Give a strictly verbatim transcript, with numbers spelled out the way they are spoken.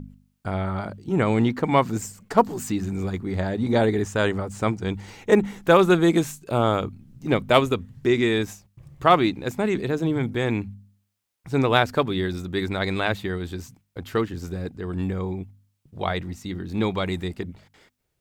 uh, you know, when you come off a couple seasons like we had, you got to get excited about something. And that was the biggest, uh, you know, that was the biggest, probably, it's not even, it hasn't even been, it's in the last couple of years is the biggest knock. And last year was just atrocious, is that there were no wide receivers, nobody they could